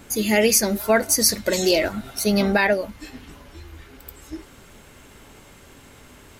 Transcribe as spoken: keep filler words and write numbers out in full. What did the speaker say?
Si Harrison Ford se sorprendieron, sin embargo.